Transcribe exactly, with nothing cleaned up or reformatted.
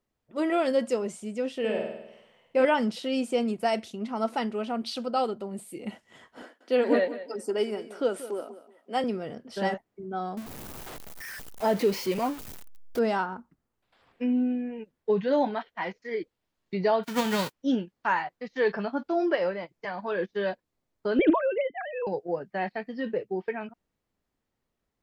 温州人的酒席就是要让你吃一些你在平常的饭桌上吃不到的东西，这是温州酒席的一点特色。那你们山西呢？呃，酒席吗？对呀、啊。嗯，我觉得我们还是比较注重这种硬派，就是可能和东北有点像，或者是和内蒙有点像。我我在山西最北部，非常